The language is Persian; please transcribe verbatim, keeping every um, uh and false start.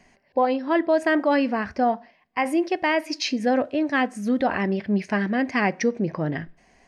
با این حال بازم گاهی وقتا از اینکه بعضی چیزا رو اینقدر زود و عمیق میفهمن تعجب میکنم.